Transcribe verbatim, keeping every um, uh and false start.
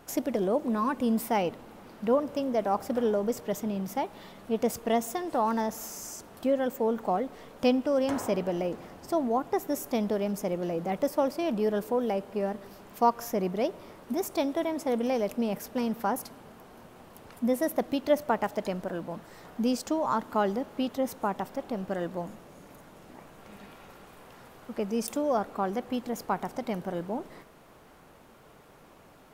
Occipital lobe not inside. Don't think that occipital lobe is present inside. It is present on a dural fold called tentorium cerebelli. So, what is this tentorium cerebelli? That is also a dural fold like your fox cerebri. This tentorium cerebelli, let me explain first. This is the petrous part of the temporal bone. These two are called the petrous part of the temporal bone. Okay, these two are called the petrous part of the temporal bone.